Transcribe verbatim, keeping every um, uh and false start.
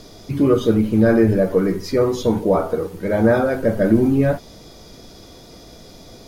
Los títulos originales de la colección son cuatro: Granada, Cataluña,